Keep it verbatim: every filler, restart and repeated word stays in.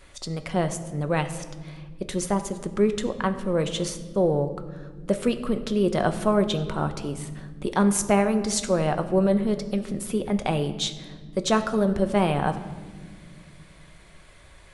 and accursed than the rest. It was that of the brutal and ferocious Thorg, the frequent leader of foraging parties, the unsparing destroyer of womanhood, infancy, and age, the jackal and purveyor of